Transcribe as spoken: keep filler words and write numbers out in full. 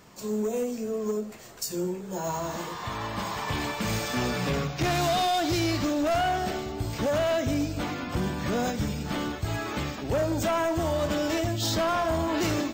The way you look tonight。 给我一个吻，可以不可以？吻在我的脸上。